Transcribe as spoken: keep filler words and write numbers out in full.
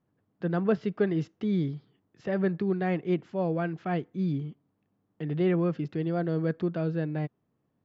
the number sequence is T seven two nine eight four one five E and the date of birth is twenty one November two thousand and nine